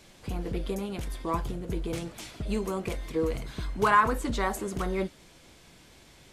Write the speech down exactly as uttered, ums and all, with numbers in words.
Okay, in the beginning, if it's rocky in the beginning, you will get through it. What I would suggest is when you're